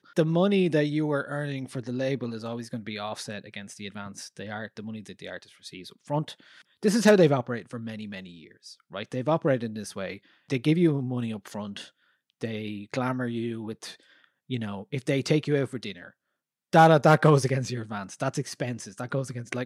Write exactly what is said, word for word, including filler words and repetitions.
the money that you were earning for the label is always going to be offset against the advance, the art, the money that the artist receives up front. This is how they've operated for many, many years, right? They've operated in this way. They give you money up front. They glamour you with, you know, if they take you out for dinner, that that goes against your advance. That's expenses. That goes against, like,